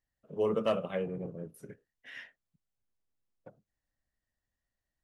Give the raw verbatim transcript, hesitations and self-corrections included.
ゴールドカードが入るようなやつ。